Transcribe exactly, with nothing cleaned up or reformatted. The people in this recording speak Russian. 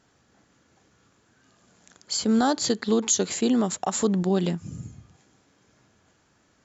семнадцать лучших фильмов о футболе